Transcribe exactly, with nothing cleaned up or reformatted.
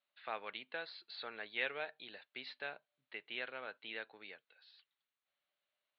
Favoritas son la hierba y las pistas de tierra batida cubiertas.